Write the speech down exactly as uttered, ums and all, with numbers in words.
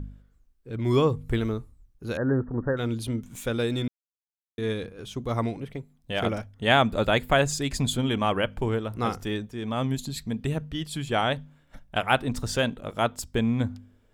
øh, mudret på en eller anden måde. Altså alle instrumentalerne ligesom falder ind i en øh, super harmonisk, ikke? Ja, ja, og der er ikke faktisk ikke sådan synderligt meget rap på heller. Altså, det, det er meget mystisk, men det her beat, synes jeg, er ret interessant og ret spændende.